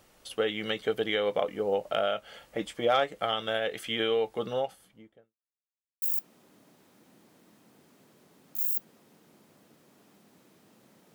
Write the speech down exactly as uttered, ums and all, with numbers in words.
where you make a video about your uh, H P I, and uh, if you're good enough, you can.